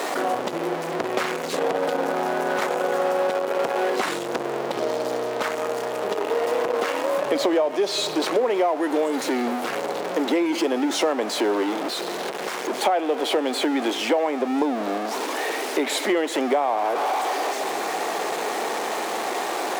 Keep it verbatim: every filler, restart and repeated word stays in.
And so, y'all, this, this morning, y'all, we're going to engage in a new sermon series. The title of the sermon series is Join the Move, Experiencing God.